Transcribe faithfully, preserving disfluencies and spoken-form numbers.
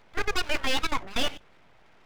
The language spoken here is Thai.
มันจะเป็นไปขนาดไหน